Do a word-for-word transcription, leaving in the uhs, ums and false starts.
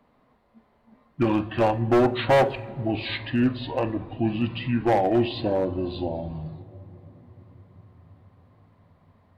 Ihre Kernbotschaft muss stets eine positive Aussage sein.